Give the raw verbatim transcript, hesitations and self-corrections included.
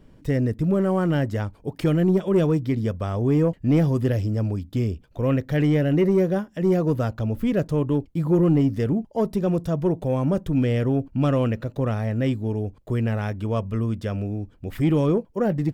Teneti mwena wa nanja ukionania uria waingĩria mbaũ iyo ni ahũthĩra hinya mũingĩ. Kũroneka rĩera nĩ rĩega rĩa gũthaka mũbira tondu igũrũ nĩ itheru, o tiga mũtambũrũko wa matu merũ maroneka kũraya na igũrũ kwĩna rangi wa blue jamu. Mũbira ũyũ ũradirikana